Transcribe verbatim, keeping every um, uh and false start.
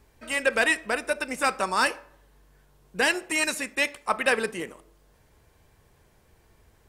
කියන්න බැරි බැරි තත්ත්ව නිසා තමයි දැන් තියෙන සිතෙක් අපිට අවිලා තියෙනවා.